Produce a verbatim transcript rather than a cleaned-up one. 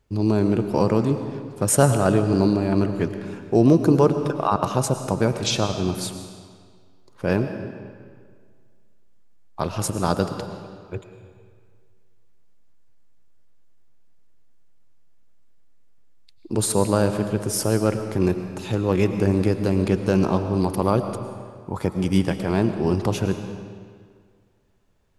ان هم يملكوا اراضي، فسهل عليهم ان هم يعملوا كده. وممكن برضه تبقى على حسب طبيعة الشعب نفسه، فاهم؟ على حسب العادات والتقاليد. بص والله، يا فكرة السايبر كانت حلوة جدا جدا جدا أول ما طلعت، وكانت جديدة كمان وانتشرت